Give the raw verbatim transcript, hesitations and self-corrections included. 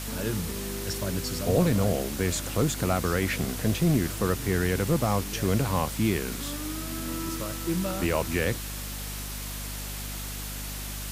All in all, this close collaboration continued for a period of about two and a half years. The object,